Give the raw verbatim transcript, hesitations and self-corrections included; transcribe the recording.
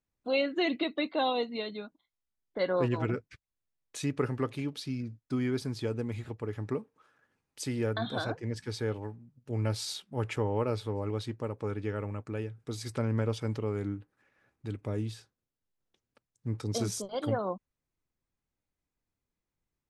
puede ser, qué pecado, decía yo. Pero Oye, pero sí, por ejemplo, aquí si tú vives en Ciudad de México, por ejemplo, sí, a- o sea, ajá, tienes que hacer unas ocho horas o algo así para poder llegar a una playa. Pues sí está en el mero centro del, del país. ¿en Entonces, com- serio?